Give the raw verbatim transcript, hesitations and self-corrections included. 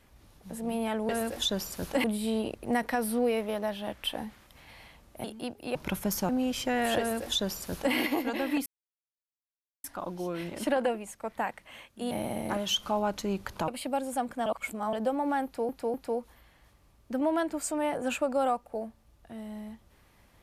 zmienia ludzi. Wszyscy. Tak? Ludzi nakazuje wiele rzeczy. I, i, i profesor. Mi się wszyscy. wszyscy tak? Środowisko ogólnie. Środowisko, tak. I, ale szkoła, czyli kto? Ja by się bardzo zamknęło, ale do momentu, tu, tu, do momentu w sumie zeszłego roku.